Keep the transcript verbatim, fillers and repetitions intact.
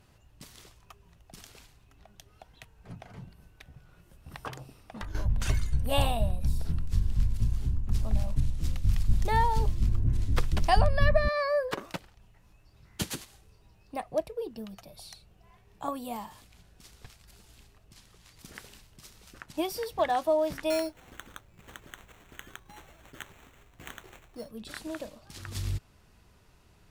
Yes. Oh no. No. Hello, neighbor. Now, what do we do with this? Oh yeah. This is what I've always did. Yeah, we just need to